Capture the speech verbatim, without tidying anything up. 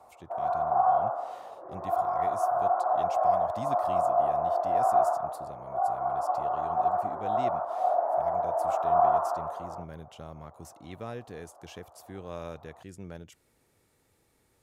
steht weiterhin im Raum. Und die Frage ist, wird Jens Spahn auch diese Krise, die ja nicht die erste ist im Zusammenhang mit seinem Ministerium, irgendwie überleben? Fragen dazu stellen wir jetzt dem Krisenmanager Markus Ewald. Er ist Geschäftsführer der Krisenmanagement